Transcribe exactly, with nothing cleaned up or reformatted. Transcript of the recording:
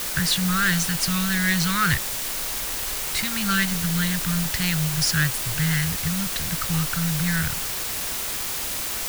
I surmise that's all there is on it. Toomey lighted the lamp on the table beside the bed and looked at the clock on the bureau.